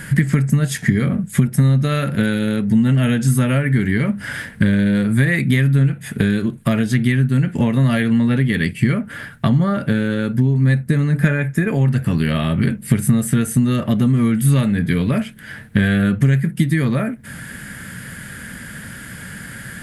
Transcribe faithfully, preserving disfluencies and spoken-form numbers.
Bir fırtına çıkıyor. Fırtınada e, bunların aracı zarar görüyor. E, ve geri dönüp e, araca geri dönüp oradan ayrılmaları gerekiyor. Ama e, bu Matt Damon'ın karakteri orada kalıyor abi. Fırtına sırasında adamı öldü zannediyorlar. E, bırakıp gidiyorlar.